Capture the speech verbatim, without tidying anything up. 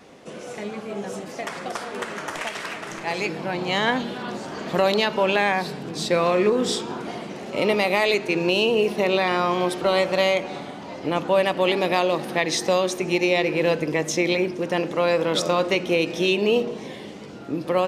Καλή δύναμη. Ευχαριστώ πολύ. Καλή χρονιά. Χρόνια πολλά σε όλους. Είναι μεγάλη τιμή. Ήθελα όμως, Πρόεδρε, να πω ένα πολύ μεγάλο ευχαριστώ στην κυρία Αργυρό την Κατσίλη, που ήταν πρόεδρος τότε και εκείνη